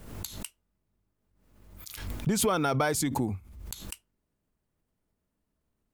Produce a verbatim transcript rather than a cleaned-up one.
This one na bicycle.